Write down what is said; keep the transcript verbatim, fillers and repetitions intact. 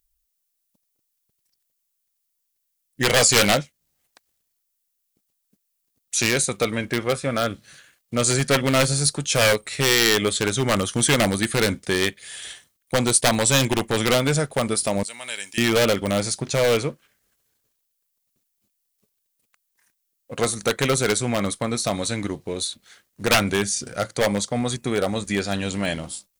Irracional. Sí, es totalmente irracional. No sé si tú alguna vez has escuchado que los seres humanos funcionamos diferente cuando estamos en grupos grandes a cuando estamos de manera individual. ¿Alguna vez has escuchado eso? Resulta que los seres humanos cuando estamos en grupos grandes actuamos como si tuviéramos diez años menos.